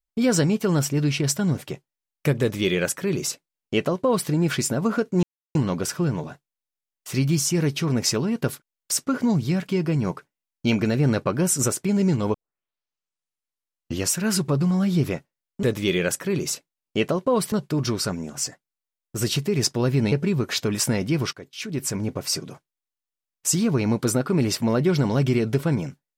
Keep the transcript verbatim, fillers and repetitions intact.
я заметил на следующей остановке, когда двери раскрылись, и толпа, устремившись на выход, немного схлынула. Среди серо-черных силуэтов вспыхнул яркий огонек и мгновенно погас за спинами новых. Я сразу подумал о Еве. Когда двери раскрылись, и толпа устно тут же усомнился. За четыре с половиной я привык, что лесная девушка чудится мне повсюду. С Евой мы познакомились в молодежном лагере «Дофамин»,